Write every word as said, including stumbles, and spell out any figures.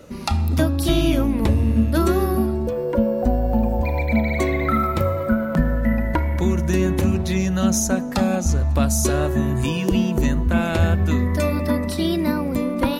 do que o mundo. Por dentro de nossa casa passava um rio inventado. Tudo que não inventa